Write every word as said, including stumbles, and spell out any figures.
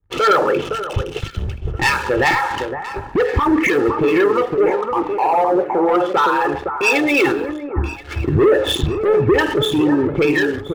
thoroughly. After that, you puncture the tater with a fork on all the four sides and ends. This will vent the steam in the tater